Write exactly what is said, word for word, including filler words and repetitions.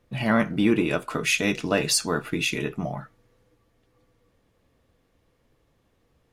The inherent beauty of crocheted lace were appreciated more.